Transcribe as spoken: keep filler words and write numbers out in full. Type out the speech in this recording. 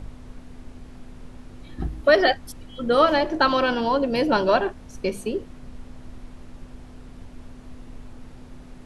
Pois é, tu mudou, né? Tu tá morando onde mesmo agora? Esqueci.